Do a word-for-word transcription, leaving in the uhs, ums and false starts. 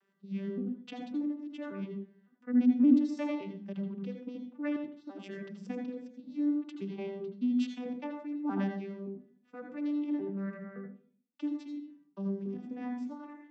You, gentlemen of the jury, permit me to say that it would give me great pleasure to sentence you to be hanged, each and every one of you, for bringing in a murderer, guilty only of manslaughter.